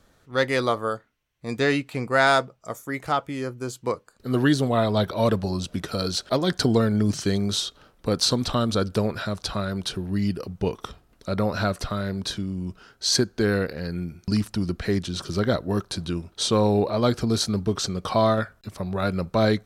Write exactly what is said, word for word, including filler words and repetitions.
reggae lover. And there you can grab a free copy of this book. And the reason why I like Audible is because I like to learn new things, but sometimes I don't have time to read a book. I don't have time to sit there and leaf through the pages because I got work to do. So I like to listen to books in the car, if I'm riding a bike,